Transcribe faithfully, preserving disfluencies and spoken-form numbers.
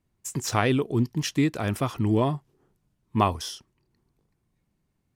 Zeile unten steht einfach nur Maus.